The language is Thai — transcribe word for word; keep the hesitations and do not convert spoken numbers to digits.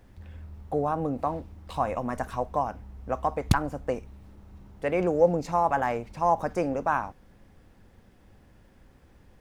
กูว่ามึงต้องถอยออกมาจากเขาก่อนแล้วก็ไปตั้งสติจะได้รู้ว่ามึงชอบอะไรชอบเขาจริงหรือเปล่า